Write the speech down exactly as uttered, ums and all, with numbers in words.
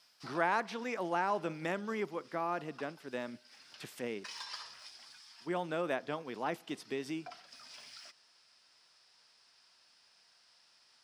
gradually allow the memory of what God had done for them to fade. We all know that, don't we? Life gets busy.